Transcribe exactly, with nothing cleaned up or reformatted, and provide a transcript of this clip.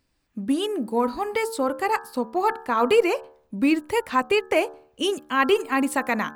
ᱵᱤᱱ ᱜᱚᱲᱦᱚᱱ ᱨᱮ ᱥᱚᱨᱠᱟᱨᱟᱜ ᱥᱚᱯᱚᱦᱚᱫ ᱠᱟᱹᱣᱰᱤ ᱨᱮ ᱵᱤᱨᱛᱷᱟᱹ ᱠᱷᱟᱹᱛᱤᱨ ᱛᱮ ᱤᱧ ᱟᱹᱰᱤᱧ ᱟᱹᱲᱤᱥ ᱟᱠᱟᱱᱟ ᱾